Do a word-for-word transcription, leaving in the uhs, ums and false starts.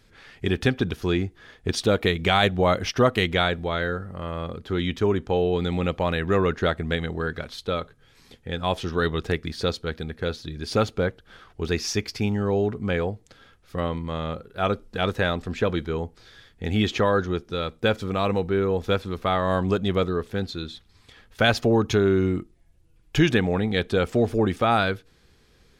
It attempted to flee. It stuck a guide wire, struck a guide wire uh, to a utility pole and then went up on a railroad track embankment where it got stuck. And officers were able to take the suspect into custody. The suspect was a sixteen-year-old male from uh, out of out of town from Shelbyville, and he is charged with uh, theft of an automobile, theft of a firearm, litany of other offenses. Fast forward to Tuesday morning at uh, four forty-five,